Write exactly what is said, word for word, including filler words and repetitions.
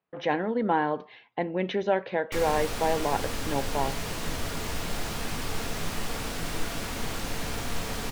are generally mild, and winters are characterized by a lot of snowfall.